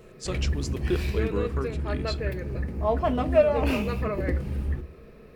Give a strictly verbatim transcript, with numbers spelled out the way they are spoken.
Such was the pith flavor of her cuties. 반납해야겠다. 어, 반납해라. 반납하러 가야겠다.